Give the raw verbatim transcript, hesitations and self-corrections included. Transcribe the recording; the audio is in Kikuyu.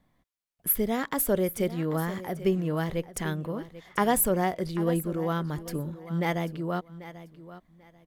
Sera acorete riũa thĩinĩ wa rectangle, agacora riũa igũrũ wa matu na rangi wa